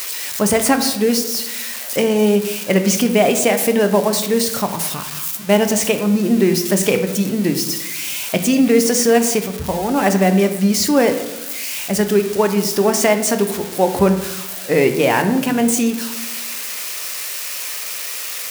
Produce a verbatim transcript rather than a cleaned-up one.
Vores allesammens lyst, øh, eller vi skal hver især finde ud af, hvor vores lyst kommer fra. Hvad er der, der skaber min lyst? Hvad skaber din lyst? Er din lyst at sidde og se på porno, altså være mere visuel? Altså du ikke bruger de store sanser, du bruger kun øh, hjernen, kan man sige.